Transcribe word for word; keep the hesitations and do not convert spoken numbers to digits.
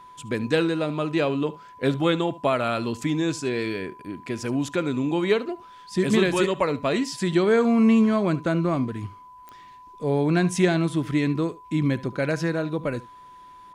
venderle el alma al diablo es bueno para los fines eh, que se buscan en un gobierno. Sí, ¿Eso mire, es bueno si, para el país? Si yo veo un niño aguantando hambre o un anciano sufriendo y me tocara hacer algo para